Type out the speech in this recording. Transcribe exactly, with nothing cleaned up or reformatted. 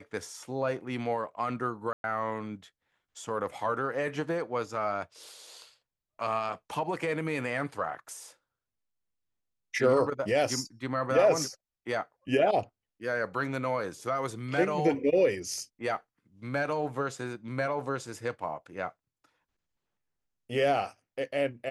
this slightly more underground, sort of harder edge of it was uh, uh, Public Enemy and Anthrax. Sure. Do you yes. Do you, do you remember that yes. one? Yeah. Yeah. Yeah. Yeah. Bring the Noise. So that was metal. Bring the Noise. Yeah. Metal versus metal versus hip hop. Yeah. Yeah. And,